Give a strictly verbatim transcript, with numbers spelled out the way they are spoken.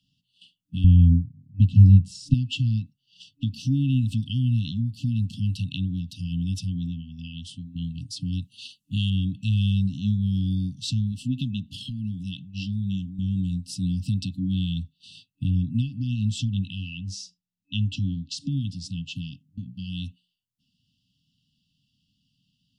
Um, because it's Snapchat, you're creating, if you're on it, you're creating content in real time, and that's how we live our lives for moments, right? Um, and you are, so if we can be part of that journey of moments in an authentic way, um, not by inserting ads into our experience in Snapchat, but by